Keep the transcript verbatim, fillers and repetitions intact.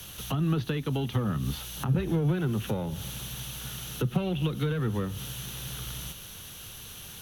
Unmistakable terms. I think we'll win in the fall. The polls look good everywhere.